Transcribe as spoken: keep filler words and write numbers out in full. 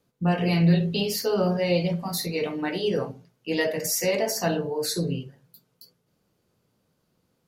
Barriendo el piso, dos de ellas consiguieron marido, y la tercera salvó su vida.